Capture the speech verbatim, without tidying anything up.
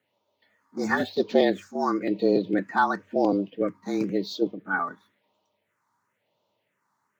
He has to transform into his metallic form to obtain his superpowers.